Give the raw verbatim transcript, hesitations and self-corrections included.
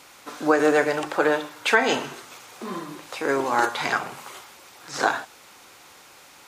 whether they're going to put a train through our town. So,